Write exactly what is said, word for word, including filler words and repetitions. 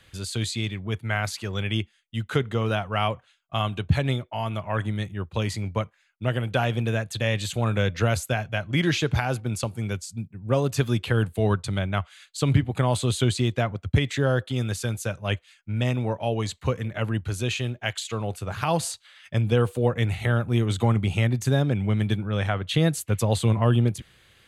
is associated with masculinity. You could go that route, um, depending on the argument you're placing, but I'm not going to dive into that today. I just wanted to address that, that leadership has been something that's relatively carried forward to men. Now, some people can also associate that with the patriarchy in the sense that like men were always put in every position external to the house, and therefore inherently it was going to be handed to them and women didn't really have a chance. That's also an argument to